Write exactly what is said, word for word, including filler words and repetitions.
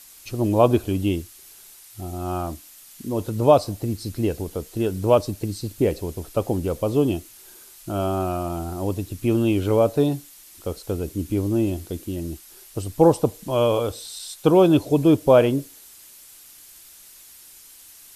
учетом молодых людей, ну, это двадцать-тридцать лет, вот двадцать-тридцать пять, вот в таком диапазоне, вот эти пивные животы, как сказать, не пивные, какие они, просто стройный худой парень,